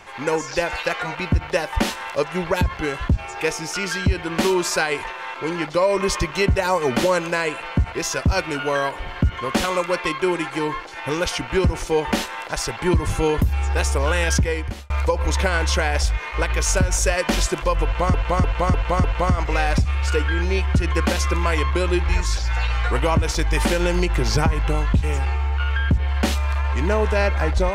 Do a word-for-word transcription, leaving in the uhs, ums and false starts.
No depth, that can be the death of you rapping. Guess it's easier to lose sight when your goal is to get down in one night. It's an ugly world, no telling what they do to you unless you're beautiful. That's a beautiful, that's the landscape. Vocals contrast like a sunset just above a bomb, bomb, bomb, bomb, bomb blast. Stay unique to the best of my abilities, regardless if they feeling me, cause I don't care. You know that I don't.